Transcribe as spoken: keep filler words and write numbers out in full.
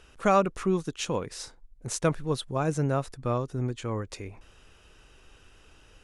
crowd approved the choice, and Stumpy was wise enough to bow to the majority.